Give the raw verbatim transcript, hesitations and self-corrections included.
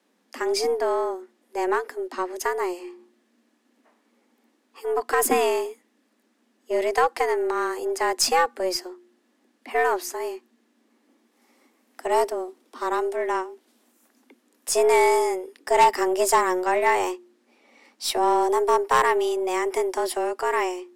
당신도 내만큼 바보잖아. 예. 행복하세. 요리 덕에는 마 인자 치아 보이소. 별로 없어. 예. 그래도 바람 불라. 지는 그래 감기 잘 안 걸려. 예. 시원한 밤바람이 내한텐 더 좋을 거라. 예.